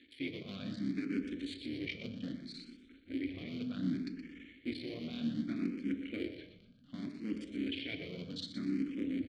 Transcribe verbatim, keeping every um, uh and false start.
Feeble eyes endeavored to distinguish objects, and behind the bandit, he saw a man enveloped in a cloak, half lost in the shadow of a stone column.